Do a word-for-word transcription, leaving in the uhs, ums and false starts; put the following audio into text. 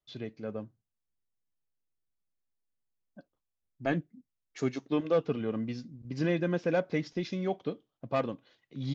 sürekli adam. Ben çocukluğumda hatırlıyorum. Biz bizim evde mesela PlayStation yoktu. Ha, pardon.